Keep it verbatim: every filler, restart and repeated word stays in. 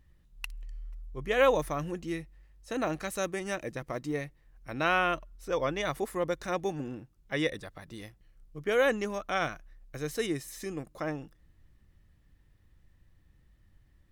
Obiara wɔ fa ahodie sɛ nankasa benya agyapadeɛ anaa sɛ ɔne afoforo bɛka abɔ mu ayɛ agyapadeɛ. Obiara nni hɔ a ɛsɛ sɛ yesi no kwan